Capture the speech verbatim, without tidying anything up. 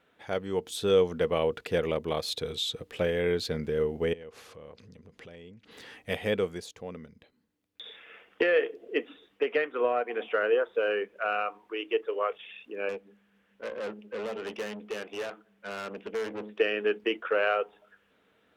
Have you observed about Kerala Blasters uh, players and their way of uh, playing ahead of this tournament? Yeah, it's the game's alive in Australia, so um, we get to watch, you know, a, a lot of the games down here. Um, it's a very good standard, big crowds.